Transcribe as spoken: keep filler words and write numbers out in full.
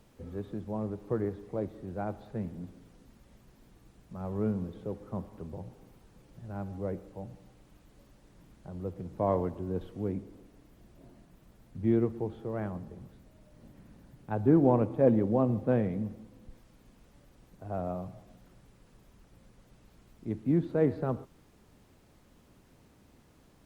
This is one of the prettiest places I've seen. My room is so comfortable, and I'm grateful. I'm looking forward to this week. Beautiful surroundings. I do want to tell you one thing. Uh, if you say something